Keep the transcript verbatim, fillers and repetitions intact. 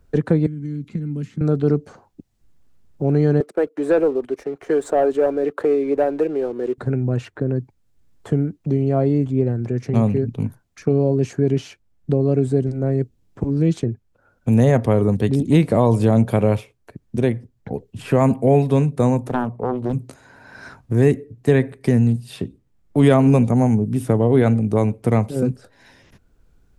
Amerika gibi bir ülkenin başında durup onu yönetmek güzel olurdu. Çünkü sadece Amerika'yı ilgilendirmiyor Amerika'nın başkanı. Tüm dünyayı ilgilendiriyor. Çünkü Anladım. çoğu alışveriş dolar üzerinden yapıldığı için. Ne yapardın peki? Bir, İlk alacağın karar. Direkt o- şu an oldun, Donald Trump oldun ve direkt kendi şey, uyandın, tamam mı? Bir sabah uyandın, Donald Trump'sın. evet.